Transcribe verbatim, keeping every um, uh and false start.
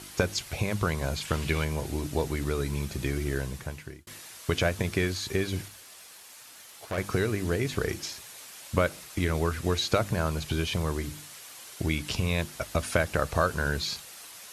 that's hampering us from doing what we, what we really need to do here in the country, which I think is is quite clearly raise rates. But you know, we're we're stuck now in this position where we we can't affect our partners